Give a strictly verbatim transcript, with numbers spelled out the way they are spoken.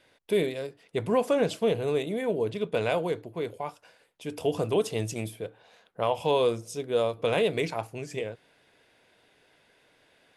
对，也也不是说风险风险程度问题，因为我这个本来我也不会花，就投很多钱进去，然后这个本来也没啥风险。